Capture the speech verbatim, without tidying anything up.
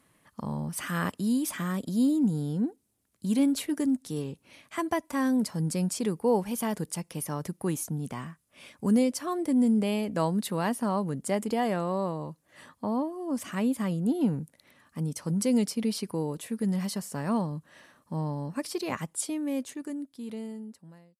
어, 사이사이 님. 이른 출근길, 한바탕 전쟁 치르고 회사 도착해서 듣고 있습니다. 오늘 처음 듣는데 너무 좋아서 문자 드려요. 어, 사이사이 님. 아니, 전쟁을 치르시고 출근을 하셨어요. 어, 확실히 아침에 출근길은 정말